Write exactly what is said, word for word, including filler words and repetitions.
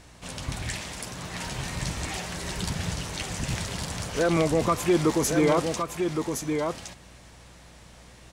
Vraiment, bon quantité de l'eau considérable. Bon quantité de l'eau considérable.